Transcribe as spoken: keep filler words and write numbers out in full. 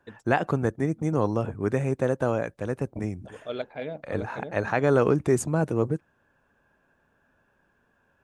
لا كنا اتنين اتنين والله، وده هي تلاتة و... تلاتة اتنين. طب اقول لك حاجه، اقول لك الح... حاجه. الحاجة لو قلت اسمها تبقى بيت.